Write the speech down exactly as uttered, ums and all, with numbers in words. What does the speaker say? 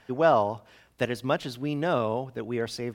well that as much as we know that we are saved